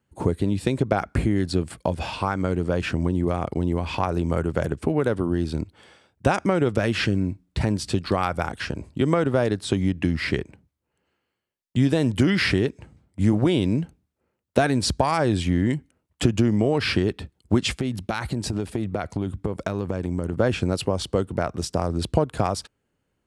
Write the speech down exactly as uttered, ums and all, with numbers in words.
quick, and you think about periods of of high motivation when you are when you are highly motivated for whatever reason, that motivation tends to drive action. You're motivated, so you do shit. You then do shit, you win, that inspires you to do more shit, which feeds back into the feedback loop of elevating motivation. That's why I spoke about at the start of this podcast.